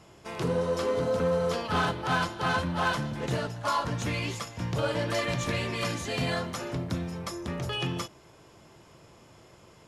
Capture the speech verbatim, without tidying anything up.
Ooh, pop, pop, pop, pop, we took all the trees, put them in a tree museum.